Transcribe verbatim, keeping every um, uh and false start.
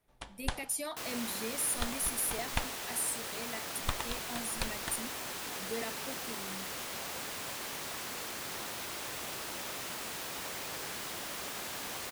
Des cations Mg sont nécessaires pour assurer l'activité enzymatique de la protéine.